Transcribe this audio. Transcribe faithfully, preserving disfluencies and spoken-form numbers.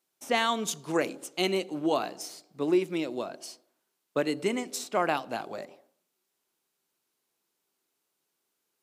sounds great, and it was. Believe me, it was. But it didn't start out that way.